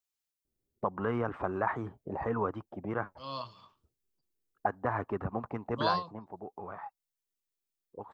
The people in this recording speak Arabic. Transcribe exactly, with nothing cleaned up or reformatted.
طبلية الفلاحي الحلوة دي الكبيرة، اه. قدها كده ممكن تبلع اه. اتنين في بق واحد.